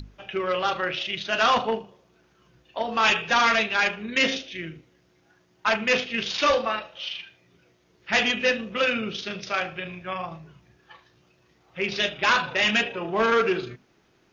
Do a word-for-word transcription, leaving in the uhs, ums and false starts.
To her lover, she said, oh, oh, my darling, I've missed you. I've missed you so much. Have you been blue since I've been gone? He said, God damn it, the word is